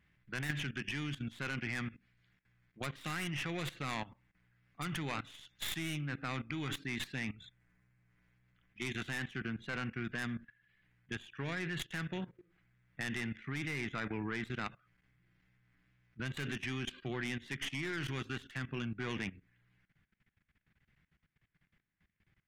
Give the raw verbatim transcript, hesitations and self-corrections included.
Then answered the Jews and said unto him, What sign showest thou unto us, seeing that thou doest these things? Jesus answered and said unto them, Destroy this temple, and in three days I will raise it up. Then said the Jews, Forty and six years was this temple in building.